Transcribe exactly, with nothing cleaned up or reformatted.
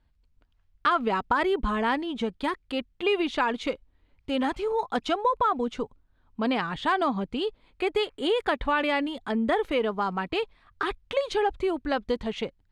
આ વ્યાપારી ભાડાની જગ્યા કેટલી વિશાળ છે તેનાથી હું અચંબો પામું છું! મને આશા નહોતી કે તે એક અઠવાડિયાની અંદર ફેરવવા માટે આટલી ઝડપથી ઉપલબ્ધ થશે.